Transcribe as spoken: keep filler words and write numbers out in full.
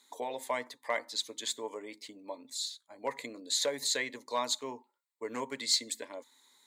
qualified to practice for just over eighteen months. I'm working on the south side of Glasgow, where nobody seems to have